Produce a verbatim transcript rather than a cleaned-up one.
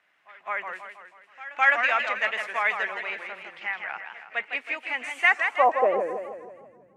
or the part of the object that is farther away from the camera. But if you can set focus